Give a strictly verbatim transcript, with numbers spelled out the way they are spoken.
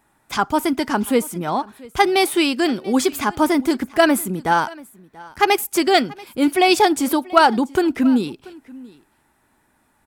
사 퍼센트 감소했으며 판매 수익은 오십사 퍼센트 급감했습니다. 카맥스 측은 인플레이션 지속과 높은 금리,